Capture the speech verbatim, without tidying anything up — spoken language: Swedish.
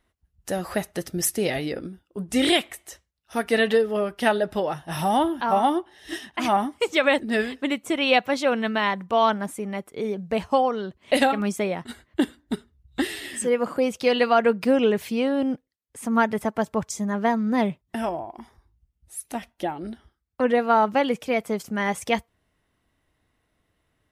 det har skett ett mysterium. Och direkt hakade du och Kalle på. Jaha, ja. ja, ja. Jag vet, nu. Men det är tre personer med barnasinnet i behåll, ja. kan man ju säga. Så det var skitkul. Det var då Gullfjun som hade tappat bort sina vänner. Ja, stackarn. Och det var väldigt kreativt med skatt.